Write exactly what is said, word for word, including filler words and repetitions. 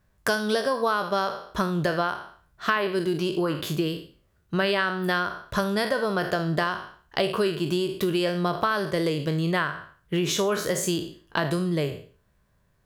ꯀꯪꯂꯒ ꯋꯥꯕ ꯐꯪꯗꯕ ꯍꯥꯏꯕꯗꯨꯗꯤ ꯑꯣꯏꯈꯤꯗꯦ꯫ ꯃꯌꯥꯝꯅ ꯐꯪꯅꯗꯕ ꯃꯇꯝꯗ ꯑꯩꯈꯣꯏꯒꯤꯗꯤ ꯇꯨꯔꯦꯜ ꯃꯄꯥꯜꯗ ꯂꯩꯕꯅꯤꯅ ꯔꯤꯁꯣꯔꯁ ꯑꯁꯤ ꯑꯗꯨꯝ ꯂꯩ꯫